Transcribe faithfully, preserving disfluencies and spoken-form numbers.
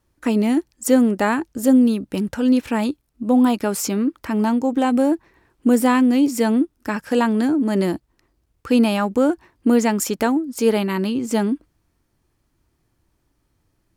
खायनो जों दा जोंनि बेंटलनिफ्राय बङाइगावसिम थांनांगौब्लाबो मोजाङै जों गाखोलांनो मोनो। फैनायावबो मोजां सिटआव जिरायनानै जों